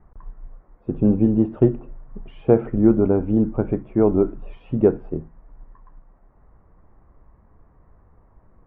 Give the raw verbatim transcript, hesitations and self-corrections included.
C'est une ville-district, chef-lieu de la ville-préfecture de Shigatse.